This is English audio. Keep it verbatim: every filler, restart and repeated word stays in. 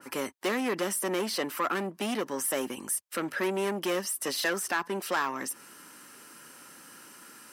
They're your destination for unbeatable savings, from premium gifts to show-stopping flowers.